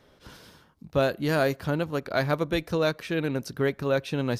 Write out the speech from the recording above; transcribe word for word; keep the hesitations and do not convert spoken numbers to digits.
But yeah, I kind of like, I have a big collection and it's a great collection and I